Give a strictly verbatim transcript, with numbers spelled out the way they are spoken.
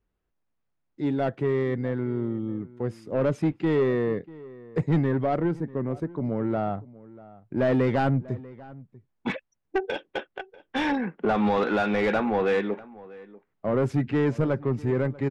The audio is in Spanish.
Y la que en el, pues ahora sí que en el barrio se conoce como la, la elegante. La, mo- la negra modelo. Ahora sí que esa la consideran que